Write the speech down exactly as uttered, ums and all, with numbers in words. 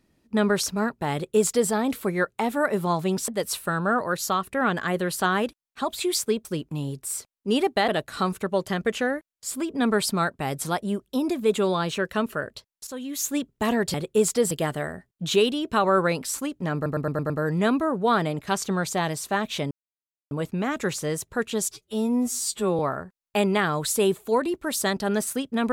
Number Smart Bed is designed for your ever-evolving that's firmer or softer on either side, helps you sleep sleep needs. Need a bed at a comfortable temperature? Sleep Number Smart Beds let you individualize your comfort, so you sleep better. Ted is together. J D Power ranks Sleep Number number one in customer satisfaction with mattresses purchased in-store. And now save forty percent on the Sleep Number